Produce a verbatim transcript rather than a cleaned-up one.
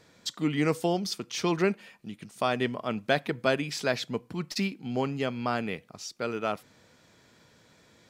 school uniforms for children, and you can find him on BackaBuddy slash Maputi Monyamane. I'll spell it out.